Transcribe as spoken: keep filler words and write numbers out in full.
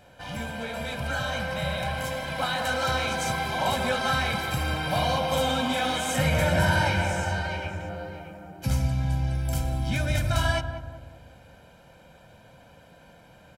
You will be blinded by the light of your life. Open your sacred eyes. You will find